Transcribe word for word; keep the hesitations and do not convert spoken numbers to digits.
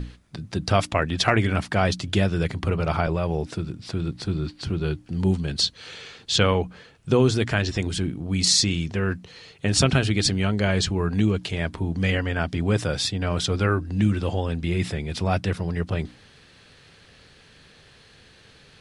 the, the tough part. It's hard to get enough guys together that can put them at a high level through the through the through the through the movements. So those are the kinds of things we, we see. They're, and sometimes we get some young guys who are new at camp who may or may not be with us. You know, so they're new to the whole N B A thing. It's a lot different when you're playing